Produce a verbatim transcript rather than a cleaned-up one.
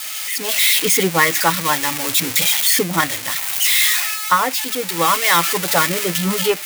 इसमें इस रिवायत का हवाला मौजूद है। सुभान अल्लाह। आज की जो दुआ मैं आपको बताने लगी हूँ ये